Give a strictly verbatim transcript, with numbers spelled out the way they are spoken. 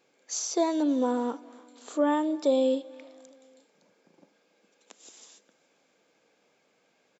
Cinema Friday